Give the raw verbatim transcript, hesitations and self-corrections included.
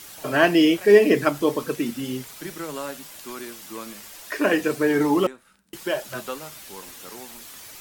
หน้านี้ก็ยังเห็นทำตัวปกติดีใครจะไปรู้ล่ะแบบนั้น